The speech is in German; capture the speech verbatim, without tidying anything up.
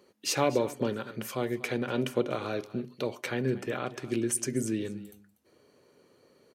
Ich habe auf meine Anfrage keine Antwort erhalten und auch keine derartige Liste gesehen.